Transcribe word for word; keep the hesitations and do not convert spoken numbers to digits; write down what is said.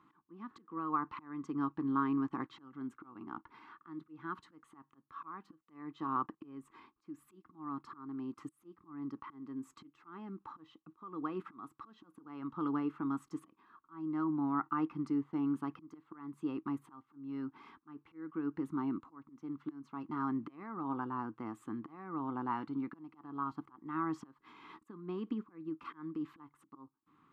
We have to grow our parenting up in line with our children's growing up, and we have to accept that part of their job is to seek more autonomy, to seek more independence, to try and push, pull away from us, push us away and pull away from us to say, I know more, I can do things, I can differentiate myself from you. My peer group is my important influence right now, and they're all allowed this, and they're all allowed, and you're going to get a lot of that narrative. So maybe where you can be flexible